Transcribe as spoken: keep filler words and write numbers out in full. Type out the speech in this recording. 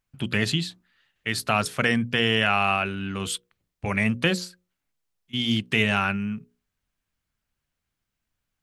tu tesis, estás frente a los ponentes y te dan